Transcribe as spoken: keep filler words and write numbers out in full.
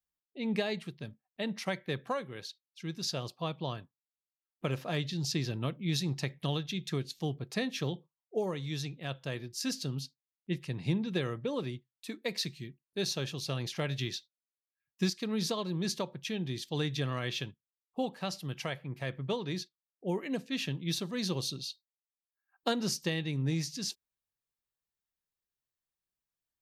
engage with them, and track their progress through the sales pipeline. But if agencies are not using technology to its full potential or are using outdated systems, it can hinder their ability to execute their social selling strategies. This can result in missed opportunities for lead generation, poor customer tracking capabilities, or inefficient use of resources. Understanding these dis-